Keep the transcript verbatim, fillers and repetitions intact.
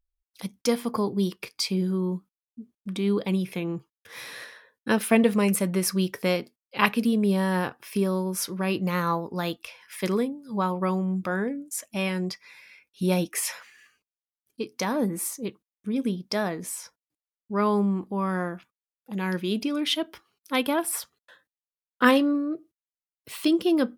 a difficult week to do anything. A friend of mine said this week that academia feels right now like fiddling while Rome burns, and yikes. It does. It really does. Rome or an R V dealership, I guess. I'm thinking